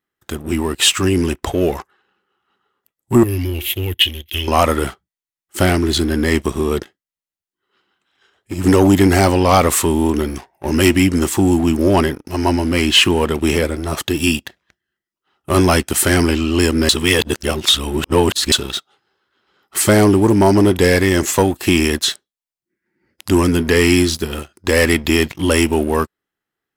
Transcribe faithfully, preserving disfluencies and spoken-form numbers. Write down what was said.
that we were extremely poor. We were more fortunate than a lot of the families in the neighborhood. Even though we didn't have a lot of food, and or maybe even the food we wanted, my mama made sure that we had enough to eat. Unlike the family that lived next to it, also no excuses. A family with a mama and a daddy and four kids. During the days, the daddy did labor work.